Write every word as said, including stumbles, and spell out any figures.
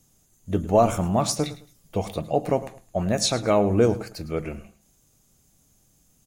De boargemaster docht in oprop om net sa gau lilk te wurden.